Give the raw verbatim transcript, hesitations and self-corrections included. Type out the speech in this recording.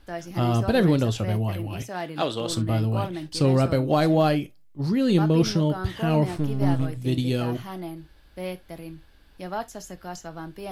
Uh, but everyone knows Rabbi Y Y. That was awesome, by the way. So Rabbi Y Y, really emotional, powerful movie video.